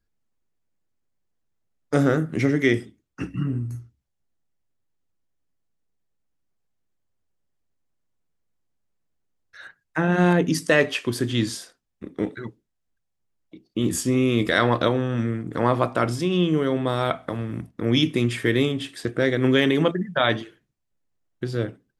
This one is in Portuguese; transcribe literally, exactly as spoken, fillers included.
Aham, já joguei. Ah, estético, você diz. E, sim, é, uma- é um, é um avatarzinho, é, uma, é um, é um item diferente que você pega, não ganha nenhuma habilidade. Pois é.